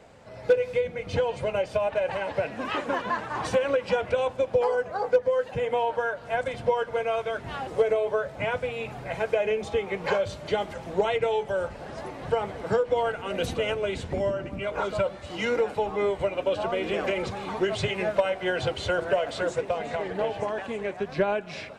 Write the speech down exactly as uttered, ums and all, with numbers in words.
But it gave me chills when I saw that happen. Stanley jumped off the board, the board came over, Abby's board went over, went over. Abby had that instinct and just jumped right over from her board onto Stanley's board. It was a beautiful move, one of the most amazing things we've seen in five years of Surf Dog Surfathon competition. No barking at the judge.